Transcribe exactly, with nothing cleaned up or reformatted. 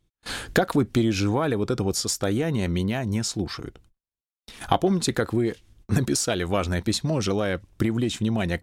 Как вы переживали вот это вот состояние «меня не слушают»? А помните, как вы написали важное письмо, желая привлечь внимание